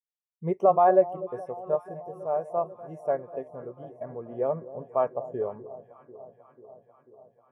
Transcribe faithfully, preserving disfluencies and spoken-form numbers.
Mittlerweile gibt es Software-Synthesizer, die seine Technologie emulieren und weiterführen.